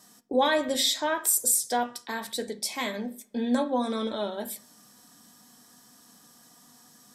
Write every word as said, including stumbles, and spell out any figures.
Why the shots stopped after the tenth, no one on Earth